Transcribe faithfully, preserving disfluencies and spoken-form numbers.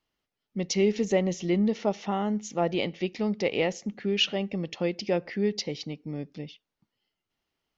Mithilfe seines Linde-Verfahrens war die Entwicklung der ersten Kühlschränke mit heutiger Kühltechnik möglich.